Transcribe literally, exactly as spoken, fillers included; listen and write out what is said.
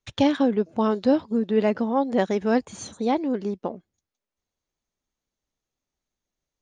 Car le point d'orgue de la grande révolte syrienne au Liban.